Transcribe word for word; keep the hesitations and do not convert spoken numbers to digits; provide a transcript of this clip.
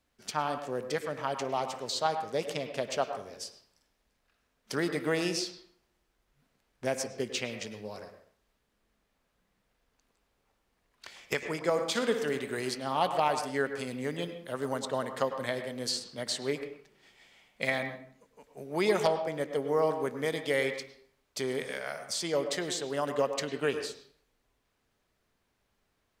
time for a different hydrological cycle. They can't catch up to this. Three degrees, that's a big change in the water. If we go two to three degrees, now I advise the European Union, everyone's going to Copenhagen this next week, and we are hoping that the world would mitigate to uh, C O two so we only go up two degrees.